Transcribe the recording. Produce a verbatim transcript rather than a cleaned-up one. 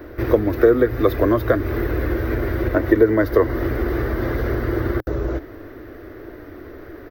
como ustedes los conozcan. Aquí les muestro.